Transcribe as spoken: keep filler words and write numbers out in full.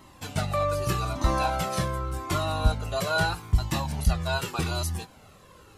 tentang mengatasi segala macam uh, kendala atau kerusakan pada speed